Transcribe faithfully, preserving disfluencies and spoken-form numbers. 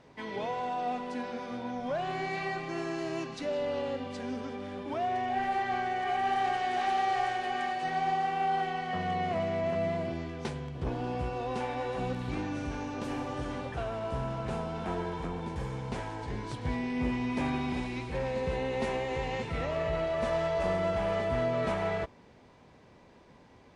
You walked away the gentle ways. What you are to speak again.